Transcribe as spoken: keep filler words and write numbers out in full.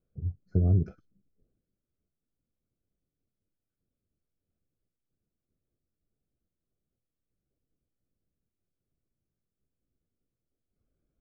생각합니다.